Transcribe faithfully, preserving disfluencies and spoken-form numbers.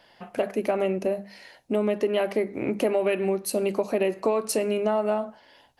prácticamente. No me tenía que, que mover mucho, ni coger el coche, ni nada.